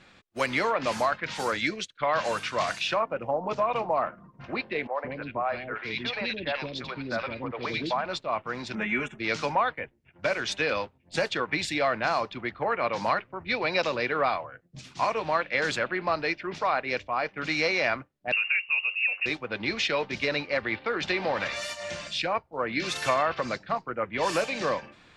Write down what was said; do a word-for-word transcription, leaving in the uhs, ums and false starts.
When you're in the market for a used car or truck, shop at home with Automart. Weekday mornings at five thirty, tune in at ten, two, and seven for the week's finest offerings in the used vehicle market. Better still, set your V C R now to record Automart for viewing at a later hour. Automart airs every Monday through Friday at five thirty a m with a new show beginning every Thursday morning. Shop for a used car from the comfort of your living room.